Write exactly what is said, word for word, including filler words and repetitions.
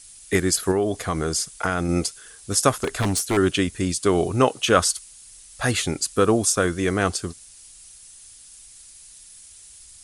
it is for all comers, and the stuff that comes through a G P's door, not just patients, but also the amount of